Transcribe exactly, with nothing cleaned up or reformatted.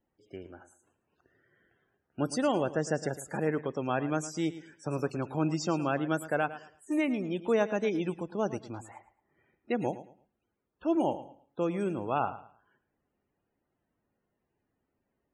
しています。もちろん私たちは疲れることもありますし、その時のコンディションもありますから、常ににこやかでいることはできません。でも、友というのは、